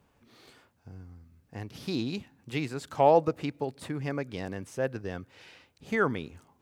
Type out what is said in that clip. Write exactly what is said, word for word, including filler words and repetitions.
Um, and he, Jesus, called the people to him again and said to them, "Hear me,